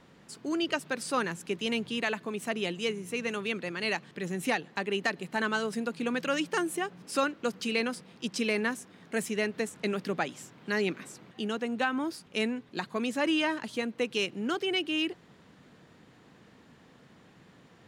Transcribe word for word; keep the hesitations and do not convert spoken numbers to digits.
Las únicas personas que tienen que ir a las comisarías el día dieciséis de noviembre de manera presencial a acreditar que están a más de doscientos kilómetros de distancia son los chilenos y chilenas residentes en nuestro país, nadie más. Y no tengamos en las comisarías a gente que no tiene que ir